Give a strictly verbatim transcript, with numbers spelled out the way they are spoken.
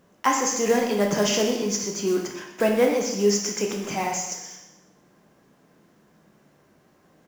As a student in a tertiary institute, Brendan is used to taking tests.